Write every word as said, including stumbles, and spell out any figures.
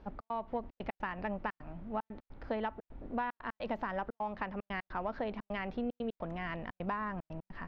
แล้วก็พวกเอกสารต่างๆว่าเคยรับว่าเอกสารรับรองการทำงานค่ะว่าเคยทำงานที่นี่มีผลงานอะไรบ้างอย่างเงี้ยค่ะ